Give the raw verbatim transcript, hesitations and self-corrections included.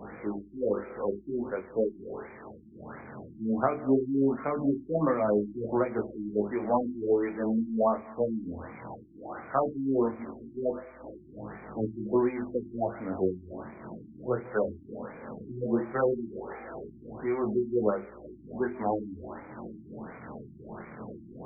reward of good effort. How do you how do you summarize your legacy that you want to leave and want from you? How do you work and to believe that passionately? Let's say you will say you will be blessed this moment.